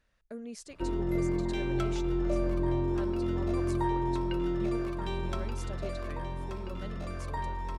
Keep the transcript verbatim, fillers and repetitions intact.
Only stick to your present determination, Madeline, and, while not for it, you will be back in your own study at home before you are many months older.